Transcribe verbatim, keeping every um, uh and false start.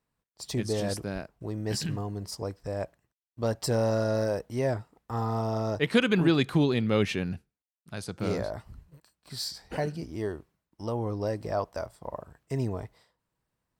It's too it's bad. Just that. We miss moments like that. But, uh, yeah. Uh, it could have been really cool in motion, I suppose. Yeah. Just how to get your lower leg out that far. Anyway,